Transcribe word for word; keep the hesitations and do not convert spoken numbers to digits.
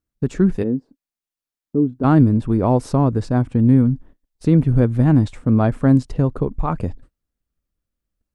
The truth is, those diamonds we all saw this afternoon seem to have vanished from my friend's tailcoat pocket.